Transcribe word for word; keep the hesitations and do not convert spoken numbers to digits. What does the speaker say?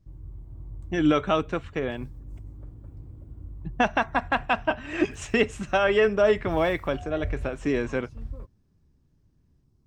El Lockout of Heaven. Sí, estaba viendo ahí como, eh, ¿cuál será la que está? Sí, debe ser.